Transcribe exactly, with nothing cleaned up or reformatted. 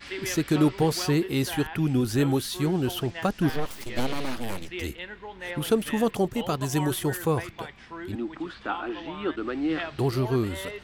c'est que nos pensées et surtout nos émotions ne sont pas toujours fidèles à la réalité. Nous sommes souvent trompés par des émotions fortes qui nous poussent à agir de manière dangereuse